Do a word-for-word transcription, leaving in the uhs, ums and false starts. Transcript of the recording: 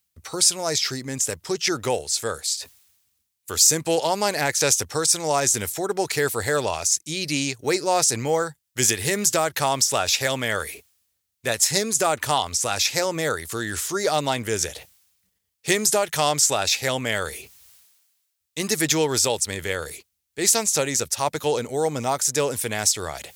Personalized treatments that put your goals first. For simple online access to personalized and affordable care for hair loss, E D, weight loss, and more, visit hims.com slash Hail Mary. That's hims.com slash Hail Mary for your free online visit. hims.com slash Hail Mary. Individual results may vary. Based on studies of topical and oral minoxidil and finasteride,